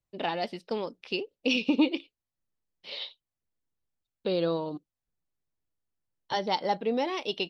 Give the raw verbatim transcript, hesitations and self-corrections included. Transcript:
raro, así es como, ¿qué? Pero, o sea, la primera y que